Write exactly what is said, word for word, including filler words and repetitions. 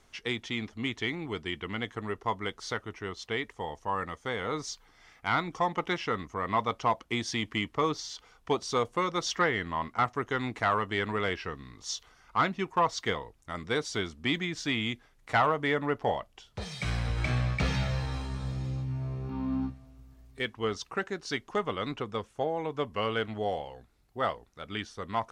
eighteenth meeting with the Dominican Republic Secretary of State for Foreign Affairs, and competition for another top A C P posts puts a further strain on African-Caribbean relations. I'm Hugh Crosskill, and this is B B C Caribbean Report. It was cricket's equivalent of the fall of the Berlin Wall. Well, at least the knockout